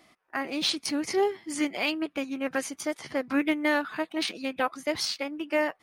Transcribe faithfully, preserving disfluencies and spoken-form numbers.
Alle Institute sind eng mit der Universität verbunden, rechtlich jedoch selbstständige